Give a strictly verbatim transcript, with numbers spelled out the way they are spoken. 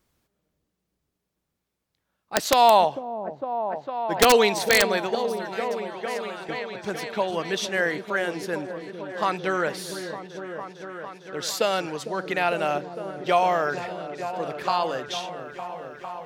I saw, I saw, I saw the Goings family, the little Pensacola missionary friends in Honduras. Their son was working out in a yard for the college.